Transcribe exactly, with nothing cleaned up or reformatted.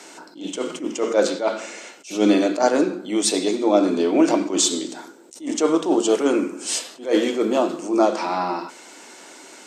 일 절부터 육 절까지가 주변에는 다른 이웃에게 행동하는 내용을 담고 있습니다. 일 절부터 오 절은 우리가 읽으면 누구나 다